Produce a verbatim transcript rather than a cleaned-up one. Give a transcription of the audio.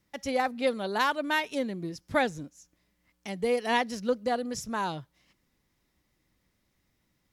I tell you, I've given a lot of my enemies presents, and they and I just looked at them and smiled.